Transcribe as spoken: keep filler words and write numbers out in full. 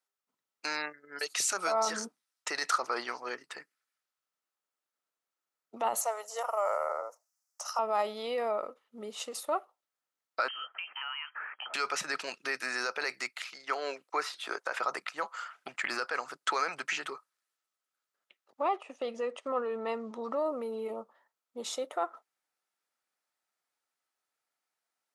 Mmh, mais qu'est-ce que ça veut dire euh, télétravail en réalité? Bah, ça veut dire euh, travailler, euh, mais chez soi. Ah, tu dois passer des, des, des appels avec des clients ou quoi si tu as affaire à des clients, donc tu les appelles en fait toi-même depuis chez toi. Ouais, tu fais exactement le même boulot, mais, euh, mais chez toi.